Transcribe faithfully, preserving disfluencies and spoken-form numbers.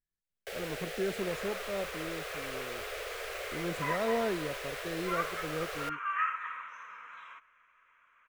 A lo mejor pides una sopa, pides eh, una ensalada y aparte de ahí vas a tener con